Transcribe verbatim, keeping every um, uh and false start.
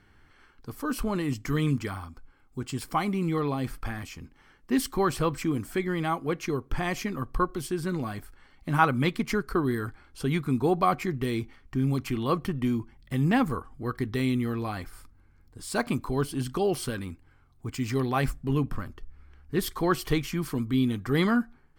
The first one is Dream Job, which is finding your life passion. This course helps you in figuring out what your passion or purpose is in life and how to make it your career so you can go about your day doing what you love to do and never work a day in your life. The second course is Goal Setting, which is your life blueprint. This course takes you from being a dreamer